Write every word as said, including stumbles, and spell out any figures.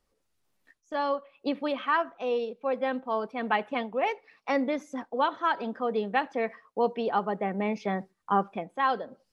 So if we have a, for example, ten by ten grid, and this one hot encoding vector will be of a dimension of ten thousand.